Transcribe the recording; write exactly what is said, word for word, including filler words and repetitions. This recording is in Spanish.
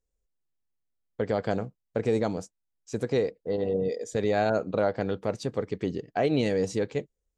Porque bacano. Porque digamos, siento que eh, sería re bacano el parche porque pille. Hay nieve, ¿sí o qué?